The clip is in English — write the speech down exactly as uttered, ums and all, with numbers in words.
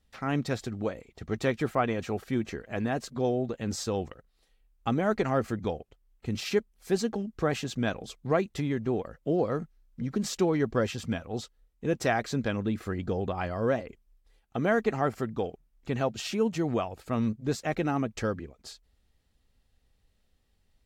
time-tested way to protect your financial future, and that's gold and silver. American Hartford Gold can ship physical precious metals right to your door, or you can store your precious metals in a tax and penalty-free gold I R A. American Hartford Gold can help shield your wealth from this economic turbulence.